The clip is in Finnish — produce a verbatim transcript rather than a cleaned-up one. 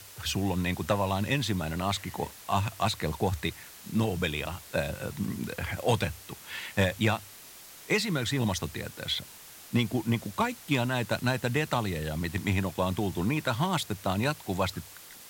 sulla on niin kuin tavallaan ensimmäinen askiko, askel kohti Nobelia äh, otettu. Äh, ja esimerkiksi ilmastotieteessä, niin kuin, niin kuin kaikkia näitä, näitä detaljeja, mihin ollaan tultu, niitä haastetaan jatkuvasti